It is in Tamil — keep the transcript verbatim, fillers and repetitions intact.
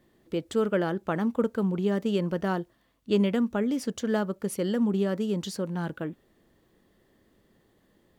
பெற்றோர்களால் பணம் கொடுக்க முடியாது என்பதால் என்னிடம் பள்ளி சுற்றுலாவுக்கு செல்ல முடியாது என்று சொன்னார்கள்.